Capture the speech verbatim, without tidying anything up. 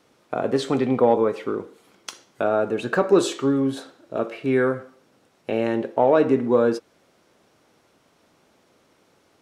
Uh, this one didn't go all the way through. Uh, there's a couple of screws up here, and all I did was